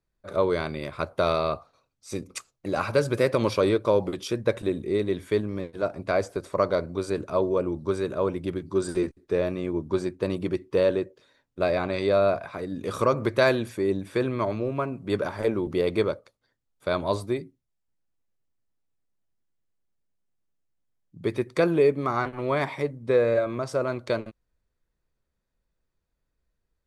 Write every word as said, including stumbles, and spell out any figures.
أوي يعني حتى س... الأحداث بتاعتها مشيقة وبتشدك للإيه للفيلم. لا أنت عايز تتفرج على الجزء الأول، والجزء الأول يجيب الجزء التاني، والجزء التاني يجيب التالت. لا يعني هي ح- الإخراج بتاع الف... الفيلم عموما بيبقى حلو بيعجبك. فاهم قصدي؟ بتتكلم عن واحد آه، مثلا كان